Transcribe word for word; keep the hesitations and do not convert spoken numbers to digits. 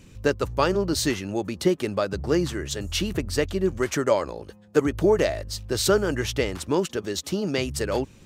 that the final decision will be taken by the Glazers and Chief Executive Richard Arnold. The report adds, the Sun understands most of his teammates at O